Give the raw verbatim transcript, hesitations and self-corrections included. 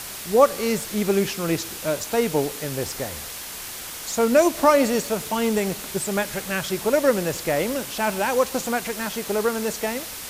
What is evolutionarily st uh, stable in this game? So no prizes for finding the symmetric Nash equilibrium in this game. Shout it out. What's the symmetric Nash equilibrium in this game?